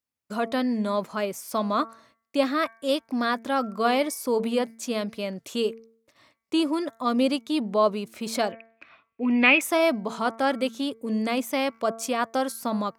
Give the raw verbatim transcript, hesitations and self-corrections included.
घटन नभएसम्म, त्यहाँ एक मात्र गैर सोभियत च्याम्पियन थिए, ती हुन् अमेरिकी बबी फिसर, उन्नाइस सय बहत्तरदेखि उन्नाइस सय पच्यात्तरसम्म।